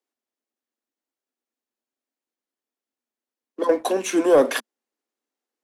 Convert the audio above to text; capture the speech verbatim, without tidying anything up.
Mais on continue à